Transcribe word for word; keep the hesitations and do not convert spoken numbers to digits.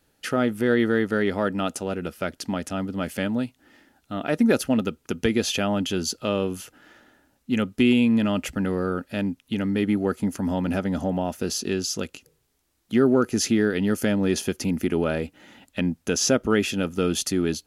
try very, very, very hard not to let it affect my time with my family. Uh, I think that's one of the, the biggest challenges of, you know, being an entrepreneur and, you know, maybe working from home and having a home office is like your work is here and your family is fifteen feet away. And the separation of those two is